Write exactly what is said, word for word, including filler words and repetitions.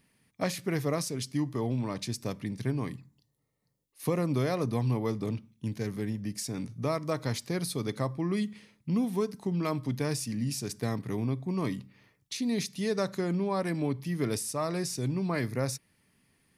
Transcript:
Aș prefera să-l știu pe omul acesta printre noi." "Fără îndoială, doamnă Weldon," interveni Dick Sand, "dar dacă aș șters-o de capul lui, nu văd cum l-am putea sili să stea împreună cu noi. Cine știe dacă nu are motivele sale să nu mai vrea să..."